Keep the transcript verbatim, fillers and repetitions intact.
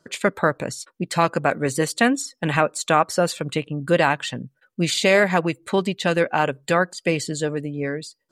for purpose. We talk about resistance and how it stops us from taking good action. We share how we've pulled each other out of dark spaces over the years,